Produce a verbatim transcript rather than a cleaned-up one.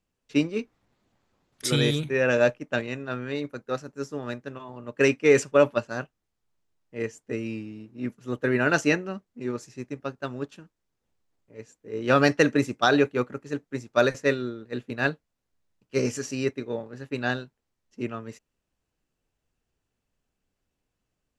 Shinji, lo de Sí, este Aragaki también a mí me impactó bastante en su momento, no, no creí que eso fuera a pasar. Este, y, y pues lo terminaron haciendo, y pues sí, sí te impacta mucho. Este, y obviamente el principal, yo, yo creo que es el principal, es el, el final, que ese sí, digo, ese final, sí, no, a mí sí.